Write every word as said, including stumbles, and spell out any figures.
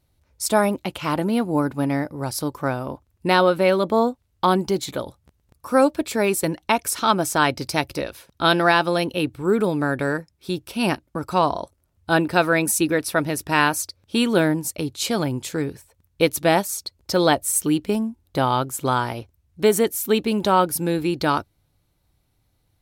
starring Academy Award winner Russell Crowe. Now available on digital. Crowe portrays an ex-homicide detective, unraveling a brutal murder he can't recall. Uncovering secrets from his past, he learns a chilling truth. It's best to let sleeping dogs lie. Visit sleeping dogs movie dot com.